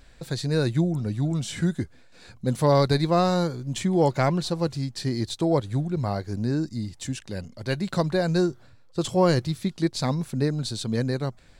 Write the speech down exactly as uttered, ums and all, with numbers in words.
Fascineret af julen og julens hygge. Men for da de var tyve år gamle, så var de til et stort julemarked nede i Tyskland. Og da de kom derned, så tror jeg, at de fik lidt samme fornemmelse, som jeg netop